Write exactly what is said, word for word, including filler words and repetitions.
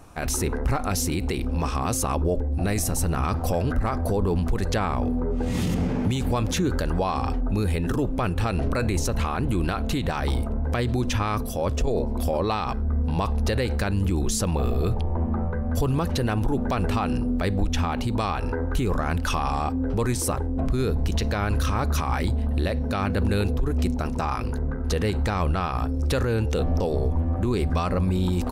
แปดสิบพระอสีติมหาสาวกในศาสนาของพระโคดมพุทธเจ้ามีความเชื่อกันว่าเมื่อเห็นรูปปั้นท่านประดิษฐานอยู่ณที่ใดไปบูชาขอโชคขอลาภมักจะได้กันอยู่เสมอคนมักจะนำรูปปั้นท่านไปบูชาที่บ้านที่ร้านค้าบริษัทเพื่อกิจการค้าขายและการดำเนินธุรกิจต่างๆจะได้ก้าวหน้าเจริญเติบโตด้วยบารมี